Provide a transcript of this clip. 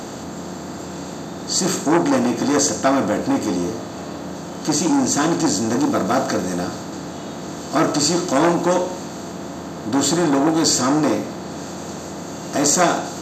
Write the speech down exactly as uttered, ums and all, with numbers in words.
सिर्फ वोट लेने के लिए, सत्ता में बैठने के लिए किसी इंसान की जिंदगी बर्बाद कर देना और किसी कौम को दूसरे लोगों के सामने ऐसा